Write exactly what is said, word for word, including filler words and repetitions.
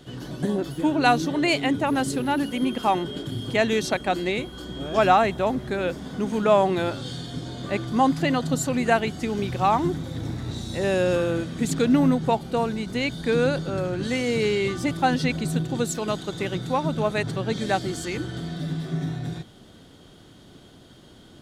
Pour la journée internationale des migrants qui a lieu chaque année. Ouais. Voilà, et donc euh, nous voulons euh, montrer notre solidarité aux migrants, euh, puisque nous, nous portons l'idée que euh, les étrangers qui se trouvent sur notre territoire doivent être régularisés.